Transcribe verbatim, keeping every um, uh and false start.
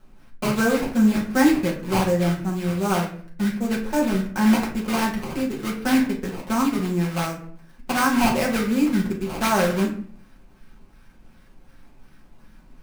arose from your friendship rather than from your love, and for the present I must be glad to see that your friendship is stronger than your love, but I have every reason to be sorry when